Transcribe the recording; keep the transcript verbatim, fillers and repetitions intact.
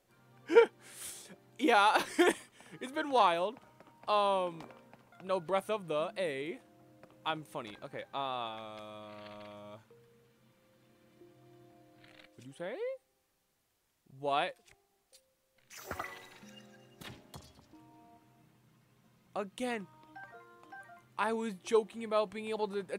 Yeah, it's been wild. Um, no breath of the A. I'm funny. Okay. Uh, what'd you say? What? Again, I was joking about being able to